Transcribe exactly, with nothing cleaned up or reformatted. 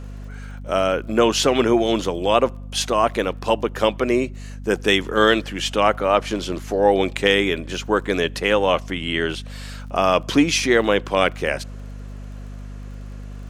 uh, know someone who owns a lot of stock in a public company that they've earned through stock options and four oh one k and just working their tail off for years, uh, please share my podcast.